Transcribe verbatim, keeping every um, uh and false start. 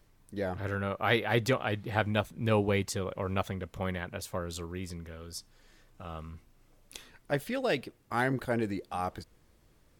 Yeah. I don't know. I, I don't. I have no, no way to or nothing to point at as far as a reason goes. Um, I feel like I'm kind of the opposite.